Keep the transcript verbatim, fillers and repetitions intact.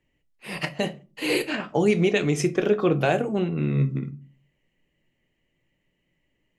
Oye, mira, me hiciste recordar un...